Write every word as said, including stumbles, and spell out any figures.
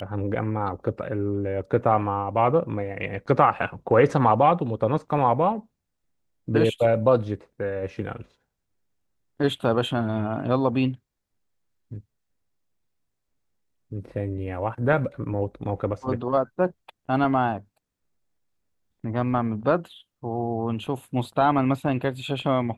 هنجمع القطع القطع مع بعض، ما- يعني قطع كويسة مع بعض ومتناسقة مع بعض، قشطة. ببادجت عشرين ألف. قشطة يا باشا. يلا بينا. ثانية واحدة بقى، مو- موقع بس خد بت- وقتك، أنا معاك. نجمع من بدري ونشوف مستعمل مثلا كارت شاشة